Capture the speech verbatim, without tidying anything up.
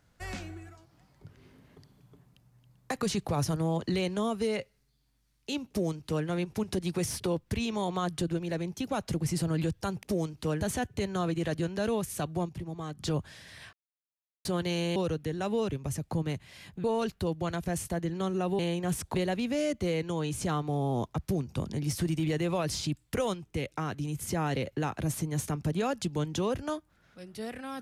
Eccoci qua, sono le nove in punto, il nove in punto di questo primo maggio duemilaventiquattro, questi sono gli ottanta punto, da sette e nove di Radio Onda Rossa. Buon primo maggio lavoro del lavoro in base a come volto, buona festa del non lavoro in ascolto la vivete. Noi siamo appunto negli studi di Via dei Volsci, pronte ad iniziare la rassegna stampa di oggi. Buongiorno. Buongiorno.